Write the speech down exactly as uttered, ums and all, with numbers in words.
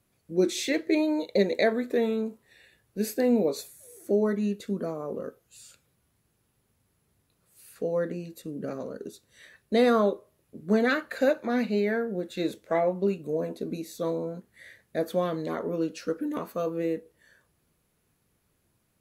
With shipping and everything, this thing was forty-two dollars. forty-two dollars. Now, when I cut my hair, which is probably going to be soon, that's why I'm not really tripping off of it.